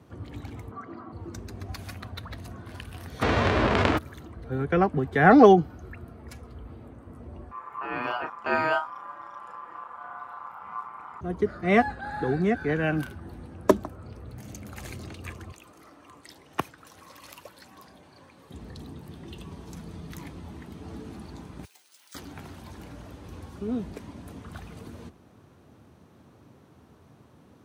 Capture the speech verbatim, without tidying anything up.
Trời, cá lóc bự chán luôn. Nó chích ép, đủ nhét ghẻ răng. Ừ.